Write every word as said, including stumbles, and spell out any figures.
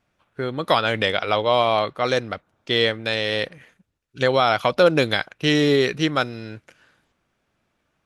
คือเมื่อก่อนตอนเด็กๆอ่ะเราก็ก็เล่นแบบเกมในเรียกว่าเคาน์เตอร์หนึ่งอ่ะที่ที่มัน